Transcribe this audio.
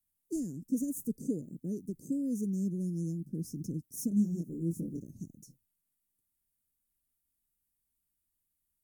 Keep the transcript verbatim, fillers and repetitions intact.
Yeah, because that's the core, right? The core is enabling a young person to somehow have a roof over their head.